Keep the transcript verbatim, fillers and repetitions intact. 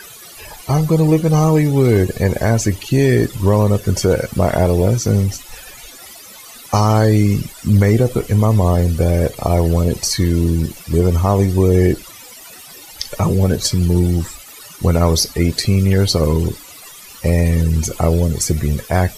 I'm going to live in Hollywood. And as a kid, growing up into my adolescence, I made up in my mind that I wanted to live in Hollywood. I wanted to move when I was eighteen years old, and I wanted to be an actor.